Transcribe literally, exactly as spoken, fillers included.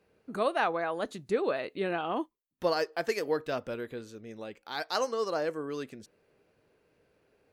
go that way, I'll let you do it, you know? But I, I think it worked out better because, I mean, like, I, I don't know that I ever really can